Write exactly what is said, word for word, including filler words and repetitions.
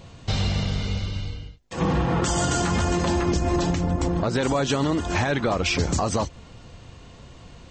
Azərbaycanın hər qarışı azad.